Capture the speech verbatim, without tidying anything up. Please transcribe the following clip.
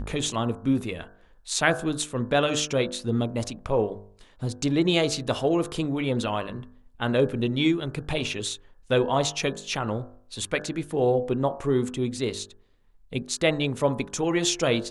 coastline of Boothia, southwards from Bellot Strait to the magnetic pole, has delineated the whole of King William's Island and opened a new and capacious, though ice-choked channel, suspected before but not proved to exist, extending from Victoria Strait